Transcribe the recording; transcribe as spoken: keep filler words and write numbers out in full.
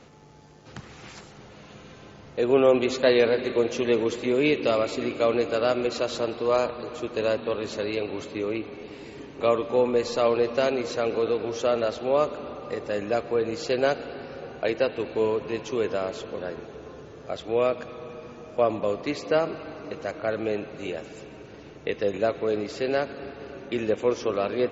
Egunon Bizkaia erratiko entzule guztioi eta basilika honetara mesa santua entzutera etorri zarien guztioi. Gaurko mesa honetan izango duguzan asmoak eta hildakoen izenak aitatuko detsuetaz orain. Asmoak Juan Bautista eta Carmen Díaz. Eta hildakoen izenak Ildefonso Larrieta